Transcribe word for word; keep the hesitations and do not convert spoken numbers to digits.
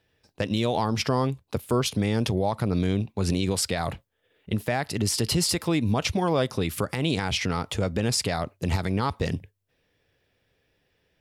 that Neil Armstrong, the first man to walk on the moon, was an Eagle Scout. In fact, it is statistically much more likely for any astronaut to have been a Scout than having not been.